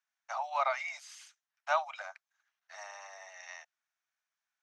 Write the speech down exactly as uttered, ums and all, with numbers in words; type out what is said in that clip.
هو رئيس دولة آه